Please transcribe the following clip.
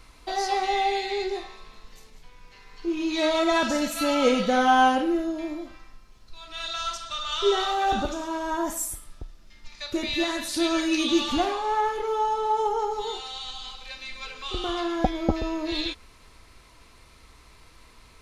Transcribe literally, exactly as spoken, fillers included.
Yo la besé, Dario, l'abras che piazzo y dichiaro, mano.